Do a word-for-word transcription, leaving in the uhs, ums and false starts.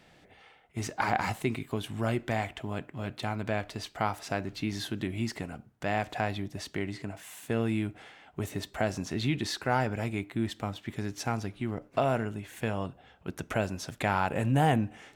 is I, I think it goes right back to what, what John the Baptist prophesied that Jesus would do. He's going to baptize you with the Spirit. He's going to fill you with his presence. As you describe it, I get goosebumps because it sounds like you were utterly filled with the presence of God. And then